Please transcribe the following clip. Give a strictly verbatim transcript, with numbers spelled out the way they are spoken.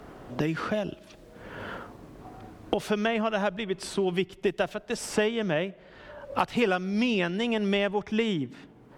dig själv. Och för mig har det här blivit så viktigt därför att det säger mig att hela meningen med vårt liv